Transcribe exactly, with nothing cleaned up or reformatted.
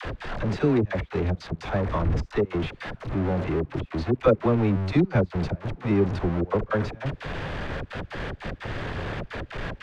until we actually have some type on the stage, we won't be able to choose it. But when we do have some type, we'll be able to warp our tech.